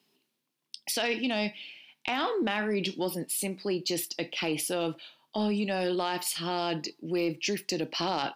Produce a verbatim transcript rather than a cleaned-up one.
So, you know, our marriage wasn't simply just a case of, oh, you know, life's hard, we've drifted apart.